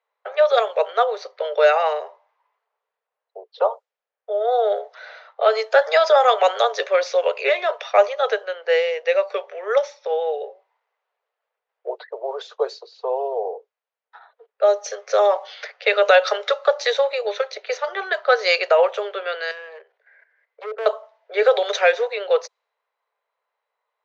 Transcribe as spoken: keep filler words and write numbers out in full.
딴 여자랑 만나고 있었던 거야. 진짜? 어. 아니 딴 여자랑 만난 지 벌써 막 일 년 반이나 됐는데 내가 그걸 몰랐어. 어떻게 모를 수가 있었어? 나 진짜 걔가 날 감쪽같이 속이고 솔직히 상견례까지 얘기 나올 정도면은 얘가 얘가 너무 잘 속인 거지.